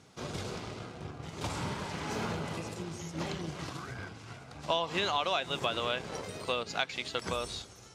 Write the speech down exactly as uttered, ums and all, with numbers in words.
Oh, he didn't auto. I live, by the way. Close. Actually, so close.